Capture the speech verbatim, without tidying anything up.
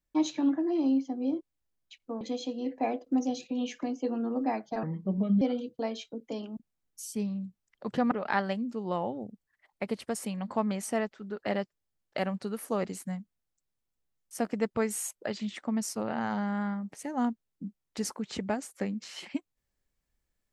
Acho que eu nunca ganhei, sabia? Tipo, já cheguei perto, mas acho que a gente ficou em segundo lugar, que é a única bandeira de Clash que eu tenho. Sim. O que eu além do LoL é que, tipo assim, no começo era tudo, era, eram tudo flores, né? Só que depois a gente começou a, sei lá, discutir bastante.